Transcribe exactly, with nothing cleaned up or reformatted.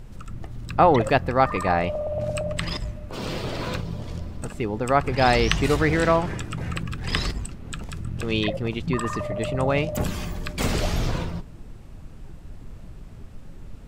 Oh, we've got the rocket guy. Let's see, will the rocket guy shoot over here at all? Can we- can we just do this the traditional way?